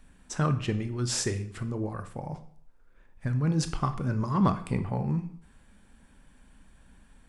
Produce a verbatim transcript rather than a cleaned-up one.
That's how Jimmy was saved from the waterfall. And when his papa and mama came home,